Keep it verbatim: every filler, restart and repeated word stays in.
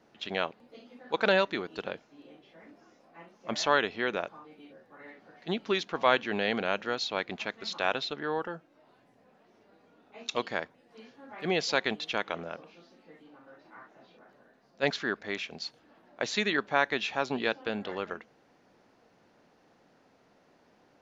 Reaching out. What can I help you with today? I'm sorry to hear that. Can you please provide your name and address so I can check the status of your order? Okay. Give me a second to check on that. Thanks for your patience. I see that your package hasn't yet been delivered.